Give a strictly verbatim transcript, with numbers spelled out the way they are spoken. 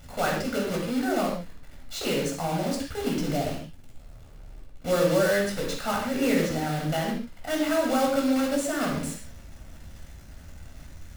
Quite a good-looking girl. She is almost pretty today," were words which caught her ears now and then, and how welcome were the sounds!